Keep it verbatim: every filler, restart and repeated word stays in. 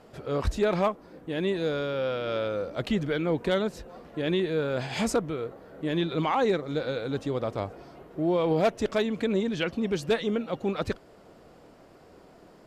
اختيارها يعني اكيد بانه كانت يعني حسب يعني المعايير التي وضعتها، وهذه الثقه يمكن هي اللي جعلتني باش دائما اكون اثق.